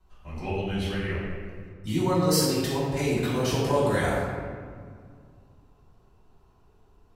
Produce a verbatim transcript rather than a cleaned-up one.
on Global News Radio. You are listening to a paid commercial program.